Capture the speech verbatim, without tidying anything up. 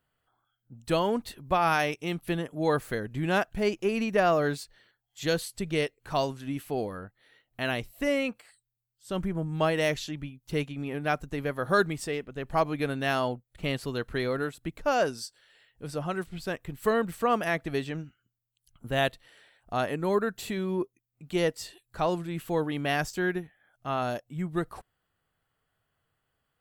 Don't buy Infinite Warfare. Do not pay eighty dollars just to get Call of Duty four. And I think some people might actually be taking me, not that they've ever heard me say it, but they're probably going to now cancel their pre-orders because it was one hundred percent confirmed from Activision that uh, in order to get Call of Duty four remastered, uh, you require